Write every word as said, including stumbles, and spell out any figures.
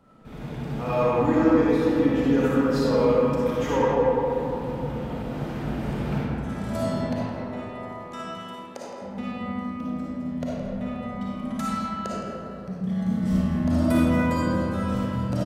Uh, really makes a huge difference on uh, control.